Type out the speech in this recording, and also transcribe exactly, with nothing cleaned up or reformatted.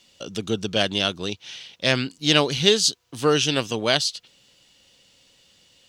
The Good, the Bad, and the Ugly. And, you know, his version of the West